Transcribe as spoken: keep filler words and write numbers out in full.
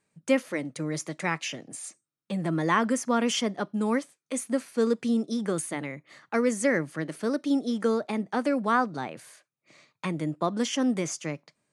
different tourist attractions. In the Malagos watershed up north is the Philippine Eagle Center, a reserve for the Philippine eagle and other wildlife. And in Poblacion District,